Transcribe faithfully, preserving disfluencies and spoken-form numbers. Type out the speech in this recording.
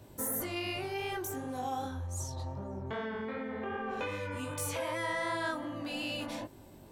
Seems lost. You tell me